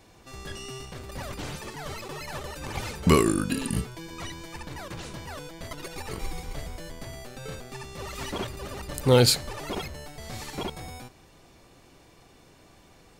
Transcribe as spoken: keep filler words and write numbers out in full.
Birdie. Nice.